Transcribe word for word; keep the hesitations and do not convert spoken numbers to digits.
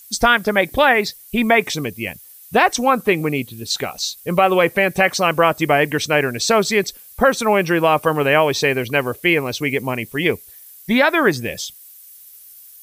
it's time to make plays, he makes them at the end. That's one thing we need to discuss. And by the way, Fan Text Line brought to you by Edgar Snyder and Associates, personal injury law firm where they always say there's never a fee unless we get money for you. The other is this.